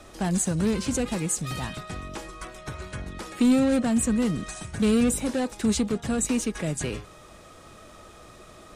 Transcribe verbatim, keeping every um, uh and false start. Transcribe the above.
방송을 시작하겠습니다. 비오의 방송은 매일 새벽 두 시부터 세 시까지